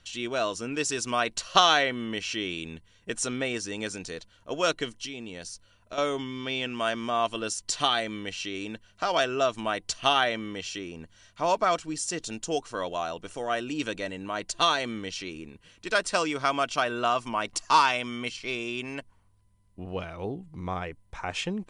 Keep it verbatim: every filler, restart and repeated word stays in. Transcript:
G. Wells, and this is my time machine. It's amazing, isn't it? A work of genius. Oh, me and my marvelous time machine. How I love my time machine. How about we sit and talk for a while before I leave again in my time machine? Did I tell you how much I love my time machine? Well, my passion